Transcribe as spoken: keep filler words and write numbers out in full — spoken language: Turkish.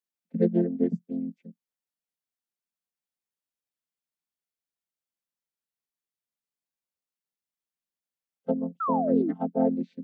Teşekkür ederim desteğin için. Tamam, sonra yine haberleşiriz.